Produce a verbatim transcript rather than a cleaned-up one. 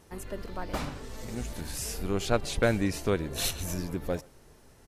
Pentru balet? Nu știu, vreo șaptesprezece ani de istorie, de zici de pas.